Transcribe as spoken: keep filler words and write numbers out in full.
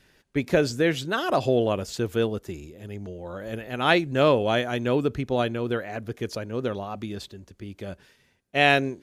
because there's not a whole lot of civility anymore. And and I know, I, I know the people, I know they're advocates, I know they're lobbyists in Topeka. And